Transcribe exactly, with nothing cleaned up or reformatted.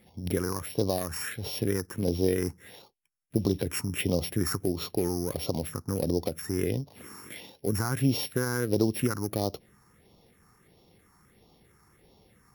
dělila se váš svět mezi publikační činnost, vysokou školu a samostatnou advokacii. Od září jste vedoucí advokát